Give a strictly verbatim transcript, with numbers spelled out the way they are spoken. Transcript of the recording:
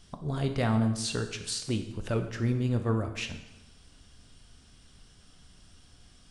Lie down in search of sleep without dreaming of eruption.